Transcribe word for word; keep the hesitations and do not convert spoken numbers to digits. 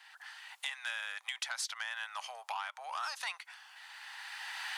in the New Testament and the whole Bible. I think